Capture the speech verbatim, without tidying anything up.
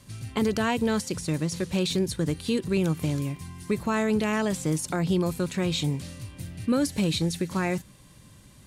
and a diagnostic service for patients with acute renal failure requiring dialysis or hemofiltration. Most patients require